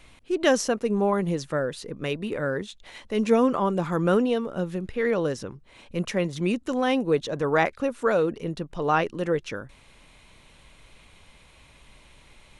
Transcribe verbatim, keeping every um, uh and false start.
He does something more in his verse, it may be urged, than drone on the harmonium of imperialism and transmute the language of the Ratcliffe Road into polite literature.